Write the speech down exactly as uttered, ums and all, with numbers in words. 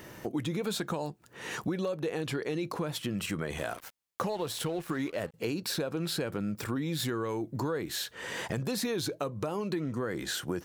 Would you give us a call? We'd love to answer any questions you may have. Call us toll-free at eight seven seven, three zero, GRACE. And this is Abounding Grace with